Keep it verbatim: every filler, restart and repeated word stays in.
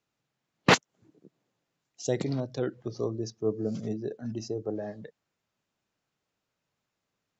Second method to solve this problem is disable and